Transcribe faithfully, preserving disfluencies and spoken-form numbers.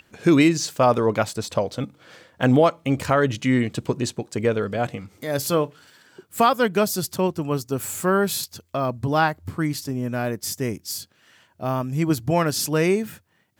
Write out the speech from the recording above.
Who is Father Augustus Tolton, and what encouraged you to put this book together about him? Yeah, so Father Augustus Tolton was the first uh, black priest in the United States. Um, he was born a slave